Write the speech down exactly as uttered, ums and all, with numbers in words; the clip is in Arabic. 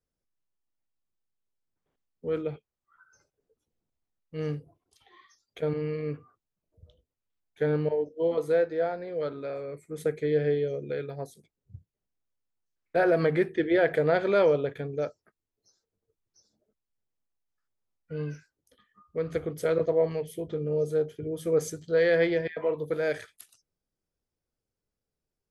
ولا. مم. كان كان الموضوع زاد يعني، ولا فلوسك هي هي، ولا ايه اللي حصل؟ لا، لما جيت تبيع كان اغلى ولا كان لا؟ مم. وانت كنت ساعتها طبعا مبسوط ان هو زاد فلوسه، بس تلاقيها هي هي برضه في الاخر.